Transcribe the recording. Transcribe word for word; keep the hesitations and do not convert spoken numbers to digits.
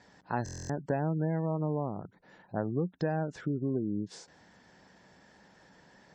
I sat down there on a log. I looked out through the leaves.